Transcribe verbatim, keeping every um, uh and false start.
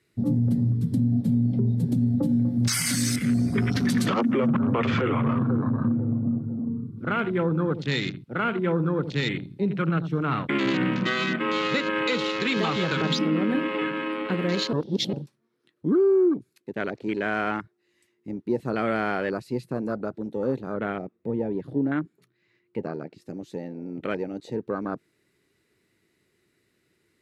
Startblok Barcelona. Radio Noordzee, Radio Noordzee, internationaal. Dit is Dreammaster. Barcelona. Uh, ¿Qué tal? Aquí la empieza la hora de la siesta en dabla punto es, la hora polla viejuna. ¿Qué tal? Aquí estamos en Radio Noche, el programa